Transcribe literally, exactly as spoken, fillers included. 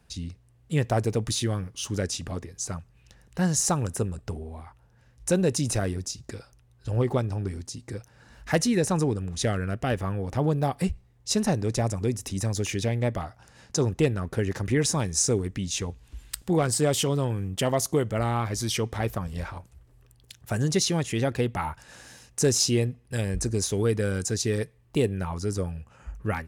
因为大家都不希望输在起跑点上。但是上了这么多啊，真的记起来有几个，融会贯通的有几个。还记得上次我的母校人来拜访我，他问到，哎，现在很多家长都一直提倡说，学校应该把这种电脑科学 （computer science） 设为必修，不管是要修那种 JavaScript 啦，还是修 Python 也好，反正就希望学校可以把这些呃这个所谓的这些电脑这种软